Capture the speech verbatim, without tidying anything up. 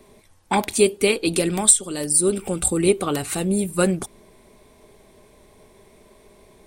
empiétait également sur la zone contrôlée par la famille von Braun.